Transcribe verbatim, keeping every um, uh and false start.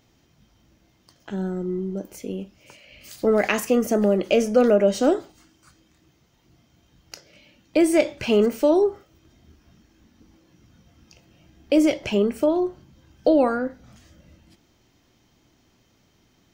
Um, let's see. When we're asking someone, ¿es doloroso? Is it painful? Is it painful? Or